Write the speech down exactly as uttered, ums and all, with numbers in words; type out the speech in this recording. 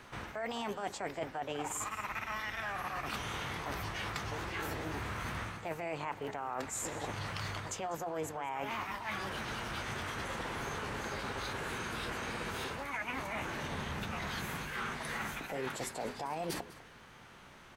Bernie and Butch are good buddies. They're very happy dogs. Tails always wag. They just are dying.